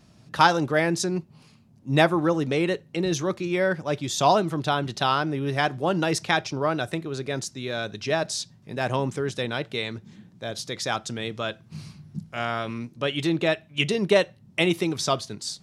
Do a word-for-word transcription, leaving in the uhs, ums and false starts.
Kylen Granson never really made it in his rookie year. Like, you saw him from time to time. He had one nice catch and run. I think it was against the uh, the Jets in that home Thursday night game that sticks out to me. But um, but you didn't get you didn't get anything of substance